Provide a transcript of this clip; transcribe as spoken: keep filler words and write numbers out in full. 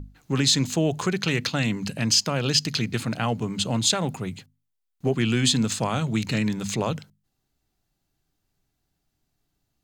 releasing four critically acclaimed and stylistically different albums on Saddle Creek: What We Lose in the Fire, We Gain in the Flood,